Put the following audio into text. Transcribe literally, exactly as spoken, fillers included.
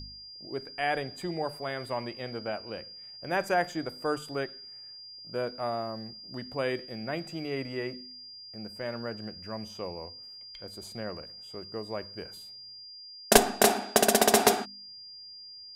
with adding two more flams on the end of that lick. And that's actually the first lick that um, we played in nineteen eighty-eight in the Phantom Regiment drum solo. That's a snare lick. So it goes like this.